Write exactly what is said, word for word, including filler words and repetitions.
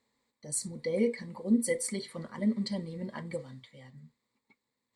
Das Modell kann grundsätzlich von allen Unternehmen angewandt werden.